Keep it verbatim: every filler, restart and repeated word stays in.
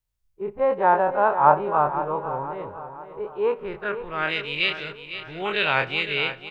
इत्थे ज्यादातर आदिवासी लोग रौंह्दे न ते एह् खेतर पुराने दिनें च गोंड राजे दे